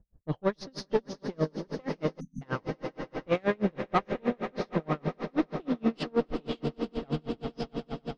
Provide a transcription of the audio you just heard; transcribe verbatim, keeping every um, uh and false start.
The horses stood still with their heads down, bearing the buffeting of the storm with the usual patience and dumb.